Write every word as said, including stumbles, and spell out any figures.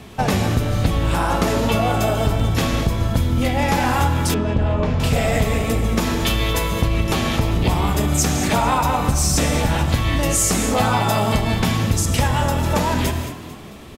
Hollywood, yeah, I'm doing okay. Wanted to call and say I miss you all.